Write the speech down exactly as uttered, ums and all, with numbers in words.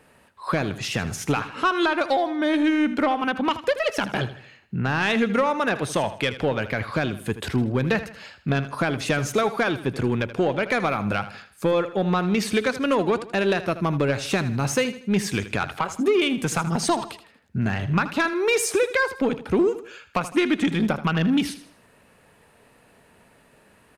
Självkänsla. Handlar det om hur bra man är på matte till exempel? Nej, hur bra man är på saker påverkar självförtroendet. Men självkänsla och självförtroende påverkar varandra. För om man misslyckas med något är det lätt att man börjar känna sig misslyckad. Fast det är inte samma sak. Nej, man kan misslyckas på ett prov. Fast det betyder inte att man är misslyckad.